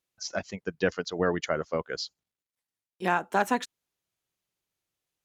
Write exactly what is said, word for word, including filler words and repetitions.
I think the difference of where we try to focus. Yeah, that's actually